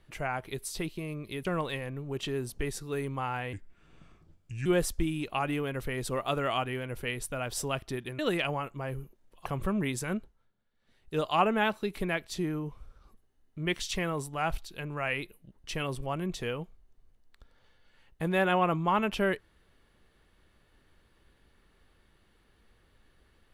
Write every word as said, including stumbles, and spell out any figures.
track, it's taking external in, which is basically my U S B audio interface or other audio interface that I've selected. And really, I want my come from Reason. It'll automatically connect to mix channels left and right, channels one and two. And then I want to monitor